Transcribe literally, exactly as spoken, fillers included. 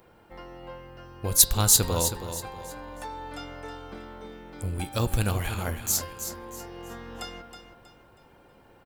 What's possible when we open our hearts